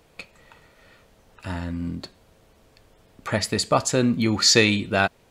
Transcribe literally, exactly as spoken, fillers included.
and press this button, you'll see that